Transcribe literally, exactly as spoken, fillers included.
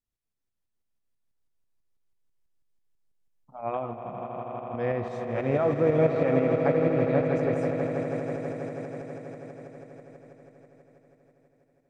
اه ماشي، يعني قصدي ماشي، يعني الحاجه دي من جهاز اساسي.